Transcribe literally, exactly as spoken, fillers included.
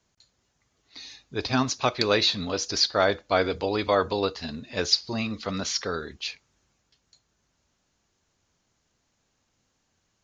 The town's population was described by the Bolivar Bulletin as fleeing from the scourge.